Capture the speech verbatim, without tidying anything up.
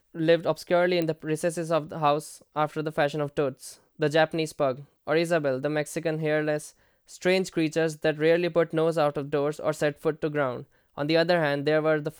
lived obscurely in the recesses of the house after the fashion of Toots, the Japanese pug, or Isabel, the Mexican hairless, strange creatures that rarely put nose out of doors or set foot to ground. On the other hand, there were the